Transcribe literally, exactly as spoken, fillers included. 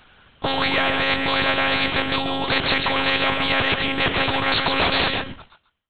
Oia ere, goerara egiten dugu, etxeko legamiarekin eta egurrezko labez.